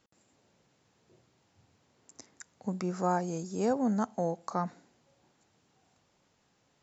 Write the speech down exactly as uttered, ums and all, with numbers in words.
убивая еву на окко